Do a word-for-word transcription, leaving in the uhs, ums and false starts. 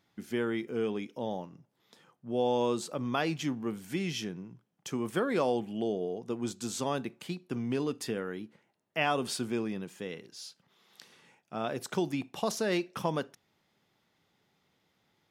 very early on was a major revision to a very old law that was designed to keep the military out of civilian affairs. Uh, it's called the Posse Comitatus.